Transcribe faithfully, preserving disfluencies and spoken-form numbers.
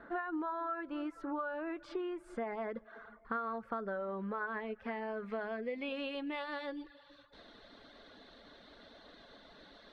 Nevermore these words she said, I'll follow my cavalrymen.